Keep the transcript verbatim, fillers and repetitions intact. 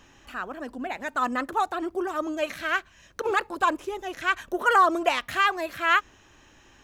ถามว่าทำไมกูไม่แดกตอนนั้นก็เพราะตอนนั้นกูรอมึงไงคะก็มึงนัดกูตอนเที่ยงไงคะกูก็รอมึงแดกข้าวไงคะ